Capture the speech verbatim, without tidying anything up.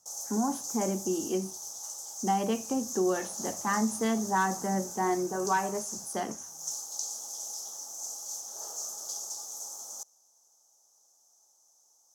Most therapy is directed towards the cancer rather than the virus itself.